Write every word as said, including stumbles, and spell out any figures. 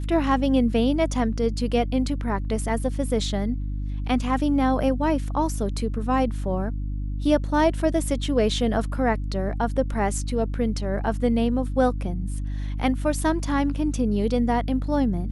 After having in vain attempted to get into practice as a physician, and having now a wife also to provide for, he applied for the situation of corrector of the press to a printer of the name of Wilkins, and for some time continued in that employment.